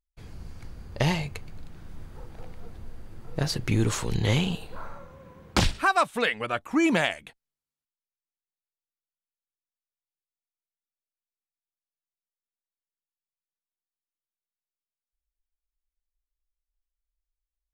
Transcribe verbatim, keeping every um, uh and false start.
Egg? That's a beautiful name. Have a fling with a cream egg.